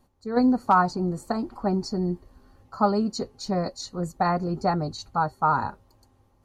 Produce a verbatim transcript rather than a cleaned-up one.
During the fighting, the Saint Quentin Collegiate Church was badly damaged by fire.